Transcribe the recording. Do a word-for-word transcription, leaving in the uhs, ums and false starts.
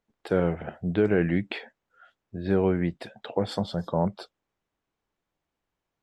Octave Delalucque, zéro huit, trois cent cinquante.